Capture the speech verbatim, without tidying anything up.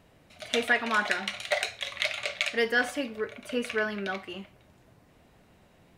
Tastes like a matcha. But it does take, taste really milky.